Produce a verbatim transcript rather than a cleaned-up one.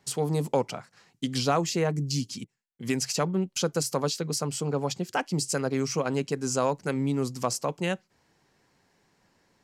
dosłownie w oczach i grzał się jak dziki. Więc chciałbym przetestować tego Samsunga właśnie w takim scenariuszu, a nie kiedy za oknem minus dwa stopnie